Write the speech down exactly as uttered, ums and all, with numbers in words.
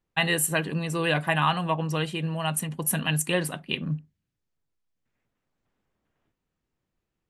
Am Ende ist es halt irgendwie so, ja, keine Ahnung, warum soll ich jeden Monat zehn Prozent meines Geldes abgeben?